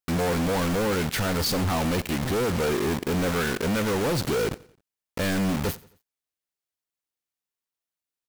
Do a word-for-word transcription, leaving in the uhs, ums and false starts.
more and more and more to try to somehow make it good, but it, it never it never was good. And the